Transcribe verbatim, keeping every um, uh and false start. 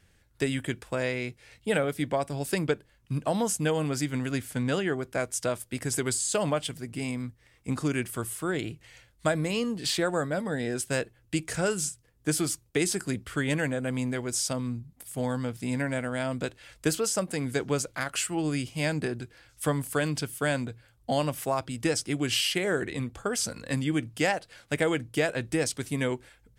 that you could play, you know, if you bought the whole thing. But almost no one was even really familiar with that stuff because there was so much of the game included for free. My main shareware memory is that because this was basically pre-internet, I mean, there was some form of the internet around, but this was something that was actually handed from friend to friend on a floppy disk. It was shared in person, and you would get, like I would get a disk with, you know,